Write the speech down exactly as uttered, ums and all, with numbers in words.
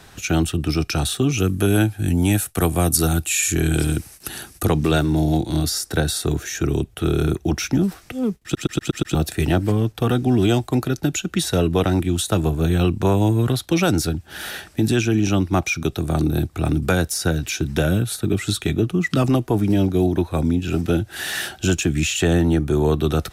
wystarczająco dużo czasu, żeby nie wprowadzać problemu stresu wśród uczniów do załatwienia, bo to regulują konkretne przepisy albo rangi ustawowej, albo rozporządzeń. Więc jeżeli rząd ma przygotowany plan B, C czy D z tego wszystkiego, to już dawno powinien go uruchomić, żeby rzeczywiście nie było dodatkowo